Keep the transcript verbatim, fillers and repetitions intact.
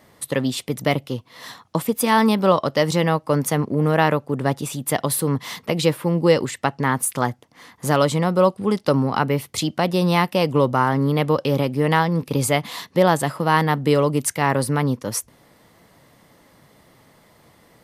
Ostroví Špicberky. Oficiálně bylo otevřeno koncem února roku dva tisíce osm, takže funguje už patnáct let. Založeno bylo kvůli tomu, aby v případě nějaké globální nebo i regionální krize byla zachována biologická rozmanitost.